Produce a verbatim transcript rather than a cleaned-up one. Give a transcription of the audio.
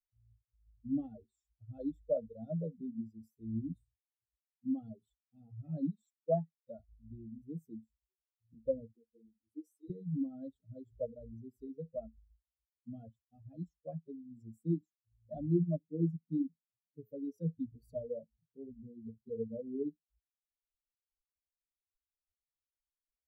mais a raiz quadrada de dezesseis, mais a raiz quarta de dezesseis. Então, aqui eu tenho dezesseis mais a raiz quadrada de dezesseis é quatro. Mas a raiz quarta de dezesseis é a mesma coisa que eu fazer isso aqui, pessoal. Ó, o dois aqui vai dar oito.